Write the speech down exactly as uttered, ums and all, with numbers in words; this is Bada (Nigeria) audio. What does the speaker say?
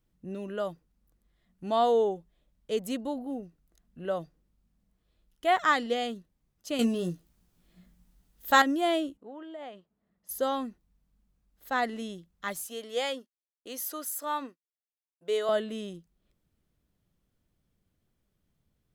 nulo mao edibugu lo ke alei cheni famiye wule som fali ashaliye isusom beoli